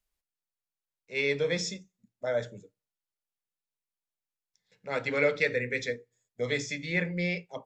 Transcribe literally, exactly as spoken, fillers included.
e dovessi... Vai, vai, scusa. No, ti volevo chiedere invece, dovessi dirmi